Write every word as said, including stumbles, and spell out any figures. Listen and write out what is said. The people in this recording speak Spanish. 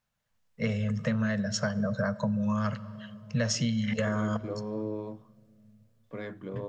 eh, el tema de la sala, o sea, acomodar las Por sillas. ejemplo, por ejemplo,